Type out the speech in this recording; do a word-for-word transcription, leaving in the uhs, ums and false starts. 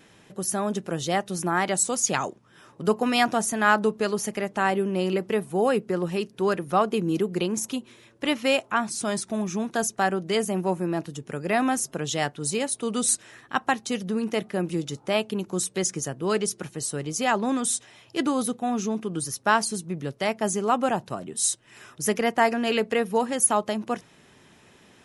execução de projetos na área social. O documento, assinado pelo secretário Ney Leprevot e pelo reitor Valdemiro Grensky, prevê ações conjuntas para o desenvolvimento de programas, projetos e estudos a partir do intercâmbio de técnicos, pesquisadores, professores e alunos e do uso conjunto dos espaços, bibliotecas e laboratórios. O secretário Ney Leprevot ressalta a importância